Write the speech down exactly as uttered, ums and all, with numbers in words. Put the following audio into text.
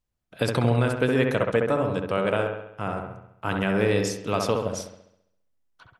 Es como una especie de carpeta donde tú agra- a- añades las hojas.